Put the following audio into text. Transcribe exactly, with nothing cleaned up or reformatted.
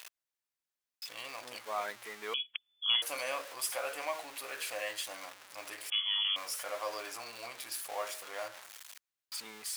Sim, não, não tem. Vai, entendeu? Também os caras têm uma cultura diferente, né, mano? Não tem que... Os caras valorizam muito o esporte, tá ligado? Sim, sim.